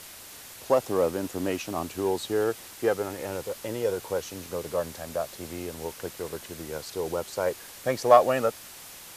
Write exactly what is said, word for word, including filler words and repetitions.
plethora of information on tools here. If you have any other questions, go to garden time dot t v and we'll click you over to the uh, Stihl website. Thanks a lot, Wayne. Let's